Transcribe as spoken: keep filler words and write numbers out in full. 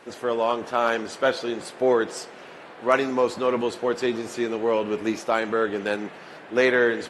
For a long time, especially in sports, running the most notable sports agency in the world with Lee Steinberg, and then later in